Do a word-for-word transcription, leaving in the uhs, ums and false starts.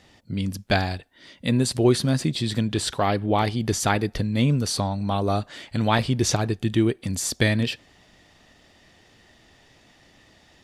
means bad. In this voice message, he's going to describe why he decided to name the song Mala and why he decided to do it in Spanish.